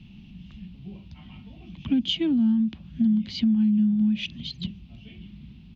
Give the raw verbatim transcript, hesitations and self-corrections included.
включи лампу на максимальную мощность